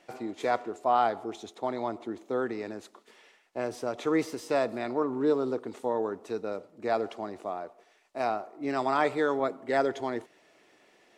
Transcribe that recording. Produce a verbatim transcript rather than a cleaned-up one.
Matthew chapter five, verses twenty-one through thirty. And as, as uh, Teresa said, man, we're really looking forward to the Gather twenty-five. Uh, you know, when I hear what Gather twenty-five,